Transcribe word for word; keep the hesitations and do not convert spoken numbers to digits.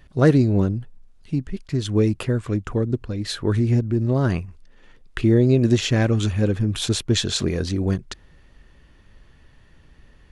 Lighting one, he picked his way carefully toward the place where he had been lying, peering into the shadows ahead of him suspiciously as he went.